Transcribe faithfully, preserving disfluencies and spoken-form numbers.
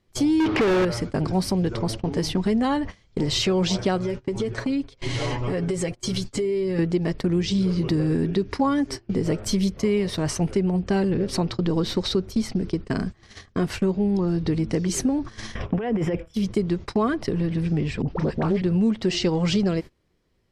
C'est un grand centre de transplantation rénale. Il y a la chirurgie cardiaque pédiatrique, euh, des activités euh, d'hématologie de, de pointe, des activités sur la santé mentale, le centre de ressources autisme qui est un, un fleuron euh, de l'établissement. Donc voilà, des activités de pointe. Le, le, mais je, on pourrait parler de moult chirurgie dans les